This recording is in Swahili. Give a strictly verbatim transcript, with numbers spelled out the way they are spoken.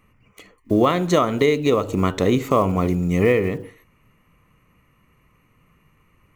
Uwanja wa ndege wa kimataifa wa Mwalimu Nyerere